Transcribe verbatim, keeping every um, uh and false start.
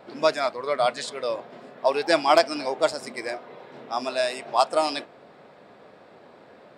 ತುಂಬ ಜನ ದೊಡ್ಡ ದೊಡ್ಡ ಆರ್ಟಿಸ್ಟ್ಗಳು ಅವ್ರ ಜೊತೆ ಮಾಡೋಕ್ಕೆ ನನಗೆ ಅವಕಾಶ ಸಿಕ್ಕಿದೆ. ಆಮೇಲೆ ಈ ಪಾತ್ರ ನನಗೆ